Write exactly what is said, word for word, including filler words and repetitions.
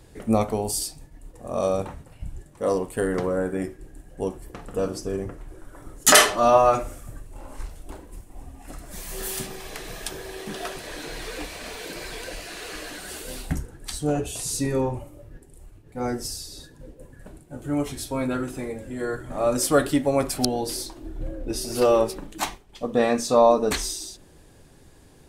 Knuckles uh, got a little carried away. They look devastating. Uh, switch, seal, guides. I pretty much explained everything in here. Uh, this is where I keep all my tools. This is a, a bandsaw that's